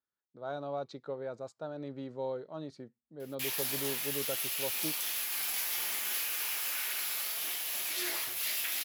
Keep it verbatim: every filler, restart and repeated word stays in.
Dvaja nováčikovia, zastavený vývoj, oni si jednoducho budú, budú taký chvostík.